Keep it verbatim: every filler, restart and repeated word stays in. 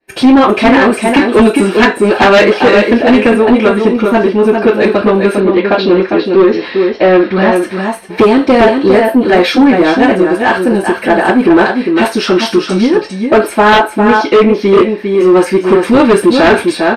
Klima und keine Angst, keine Angst, ohne zu fakten, aber ich äh, finde Annika so unglaublich interessant. Ich muss jetzt kurz einfach noch ein bisschen mit dir quatschen und quatschen durch. Ähm, du, hast, du hast während der letzten drei Schuljahre, also bis achtzehn hast du jetzt gerade Abi gemacht, hast du schon studiert, und zwar nicht irgendwie sowas wie Kulturwissenschaft,